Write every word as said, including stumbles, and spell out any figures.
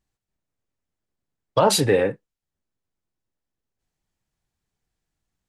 マジで？